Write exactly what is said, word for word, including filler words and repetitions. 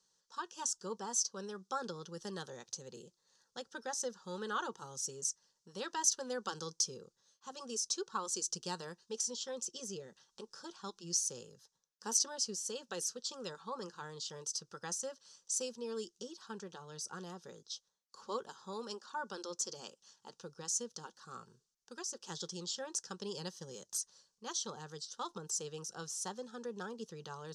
Podcasts go best when they're bundled with another activity. Like Progressive home and auto policies, they're best when they're bundled too. Having these two policies together makes insurance easier and could help you save. Customers who save by switching their home and car insurance to Progressive save nearly eight hundred dollars on average. Quote a home and car bundle today at progressive dot com. Progressive Casualty Insurance Company and Affiliates. National average twelve-month savings of seven hundred ninety-three dollars